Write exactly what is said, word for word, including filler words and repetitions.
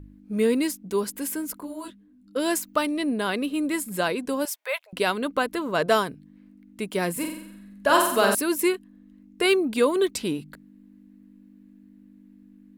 میٲنس دوست سٕنز کور ٲس پننہ نانہِ ہنٛدس زایہ دۄہس پیٹھ گیونہٕ پتہٕ ودان تکیاز تس باسیٛوو ز تٔمۍ گیوٚو نہٕ ٹھیک۔